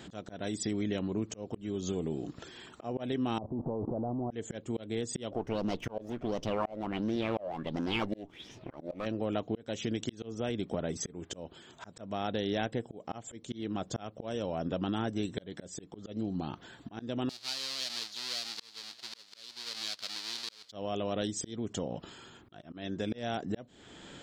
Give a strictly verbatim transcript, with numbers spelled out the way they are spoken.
kutaka Rais William Ruto kujiuzulu. Awali maafisa wa usalama walifyatua gesi ya kutoa machozi kuwatawanya mamia wa waandamanaji wenye lengo la kuweka shinikizo zaidi kwa Rais Ruto, hata baada yake kuafiki matakwa ya waandamanaji katika siku za nyuma. Maandamano hayo yamezua mzozo mkubwa zaidi wa miaka miwili ya utawala wa Rais Ruto na yameendelea japo